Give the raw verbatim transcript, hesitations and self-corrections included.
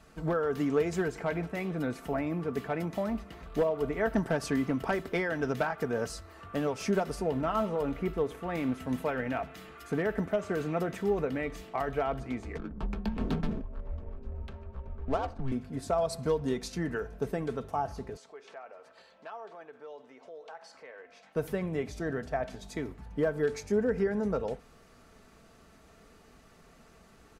where the laser is cutting things and there's flames at the cutting point. Well, with the air compressor, you can pipe air into the back of this and it'll shoot out this little nozzle and keep those flames from flaring up. So the air compressor is another tool that makes our jobs easier. Last week, you saw us build the extruder, the thing that the plastic is squished out of. Now we're going to build the whole X carriage, the thing the extruder attaches to. You have your extruder here in the middle.